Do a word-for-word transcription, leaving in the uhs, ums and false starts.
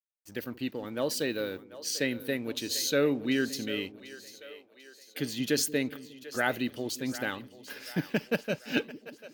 to different people, and they'll say the same thing, which is so weird to me because you just think gravity pulls things down.